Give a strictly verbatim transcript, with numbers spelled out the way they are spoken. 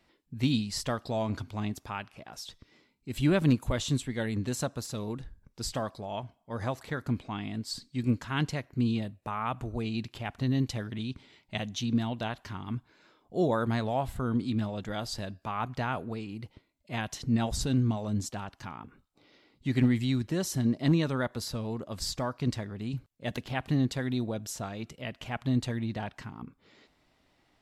the Stark Law and Compliance podcast. If you have any questions regarding this episode, the Stark Law, or healthcare compliance, you can contact me at bob wade captain integrity at gmail dot com or my law firm email address at bob dot wade at nelson mullins dot com. You can review this and any other episode of Stark Integrity at the Captain Integrity website at captain integrity dot com.